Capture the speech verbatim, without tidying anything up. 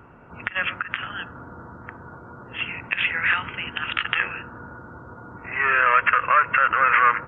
You can have a good time. If, you, if you're healthy enough to do it. Yeah, I don't, I don't know if I'm